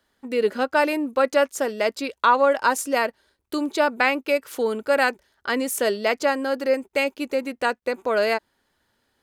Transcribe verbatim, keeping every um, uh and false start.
दीर्घकालीन बचत सल्ल्याची आवड आसल्यार तुमच्या बँकेक फोन करात आनी सल्ल्याच्या नदरेन ते कितें दितात तें पळयात.